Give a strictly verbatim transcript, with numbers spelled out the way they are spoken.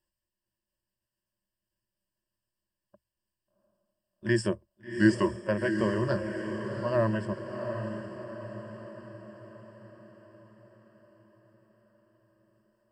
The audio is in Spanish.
Listo. Listo. Perfecto, de una. Voy a ganarme eso.